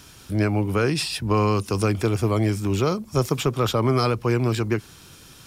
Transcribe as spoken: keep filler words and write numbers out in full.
nie mógł wejść, bo to zainteresowanie jest duże, za co przepraszamy, no ale pojemność obiektu